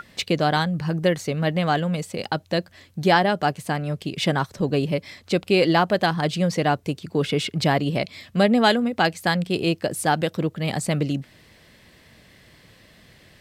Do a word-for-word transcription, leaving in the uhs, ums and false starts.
के दौरान भगदड़ से मरने वालों में से अब तक ग्यारह पाकिस्तानियों की शनाख्त हो गई है, जबकि लापता हाजियों से राब्ते की कोशिश जारी है। मरने वालों में पाकिस्तान के एक साबिक रुकने असेंबली